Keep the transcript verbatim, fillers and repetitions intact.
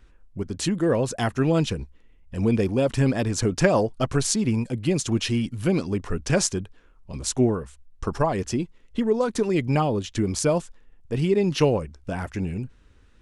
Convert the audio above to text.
with the two girls after luncheon, and when they left him at his hotel, a proceeding against which he vehemently protested on the score of propriety, he reluctantly acknowledged to himself that he had enjoyed the afternoon.